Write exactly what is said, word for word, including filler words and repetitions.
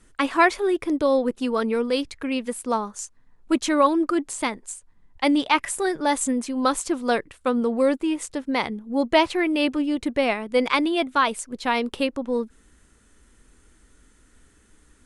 I heartily condole with you on your late grievous loss, with your own good sense, and the excellent lessons you must have learnt from the worthiest of men will better enable you to bear than any advice which I am capable of.